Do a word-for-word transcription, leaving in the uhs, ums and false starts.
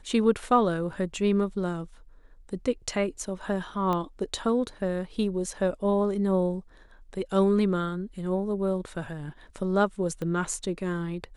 She would follow her dream of love, the dictates of her heart that told her he was her all in all, the only man in all the world for her, for love was the master guide.